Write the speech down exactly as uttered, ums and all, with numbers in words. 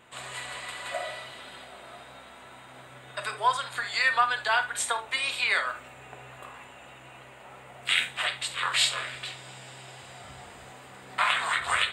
If it wasn't for you, Mum and Dad would still be here. Next person. I regret